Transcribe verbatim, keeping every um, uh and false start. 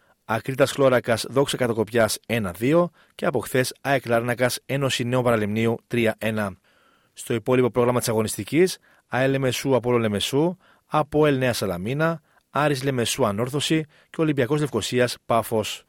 Ακρίτας Χλώρακας Δόξα Κατοκοπιάς ένα δύο και από χθες ΑΕΚ Λάρνακας Ένωση Νέου Παραλιμνίου τρία ένα. Στο υπόλοιπο πρόγραμμα της αγωνιστικής, ΑΕΛ Λεμεσού Απόλλων Λεμεσού, ΑΠΟΕΛ Νέα Σαλαμίνα, Άρης Λεμεσού Ανόρθωση και Ολυμπιακός Λευκωσίας Πάφος.